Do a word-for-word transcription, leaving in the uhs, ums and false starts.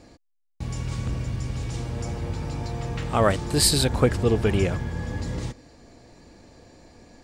Alright, this is a quick little video.